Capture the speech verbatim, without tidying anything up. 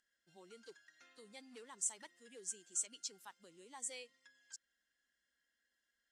Hồ liên tục, tù nhân nếu làm sai bất cứ điều gì thì sẽ bị trừng phạt bởi lưới laser.